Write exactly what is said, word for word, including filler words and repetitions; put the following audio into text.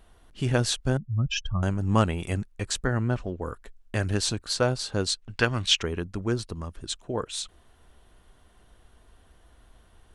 He has spent much time and money in experimental work, and his success has demonstrated the wisdom of his course.